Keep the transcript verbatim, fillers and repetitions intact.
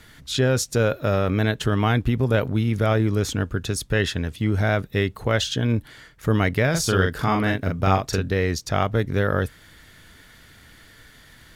Just a, a minute to remind people that we value listener participation. If you have a question for my guests or a comment about today's topic, there are